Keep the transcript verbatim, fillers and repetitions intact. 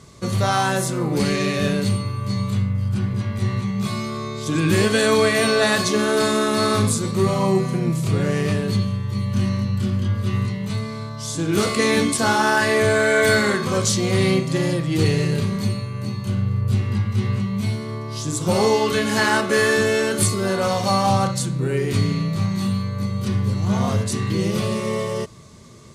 The thighs are wet. Still living where legends are groping thread. Still looking tired, but she ain't dead yet. She's holding habits that are hard to break, they're hard to get.